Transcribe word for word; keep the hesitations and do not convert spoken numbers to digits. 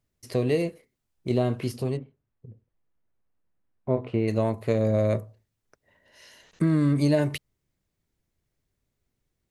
Pistolet, il a un pistolet. Ok, donc, euh, hmm, il a un pistolet.